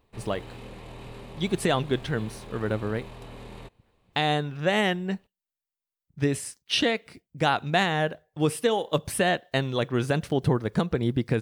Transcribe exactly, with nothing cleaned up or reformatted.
was like, you could say on good terms or whatever, right? And then this chick got mad, was still upset and like resentful toward the company because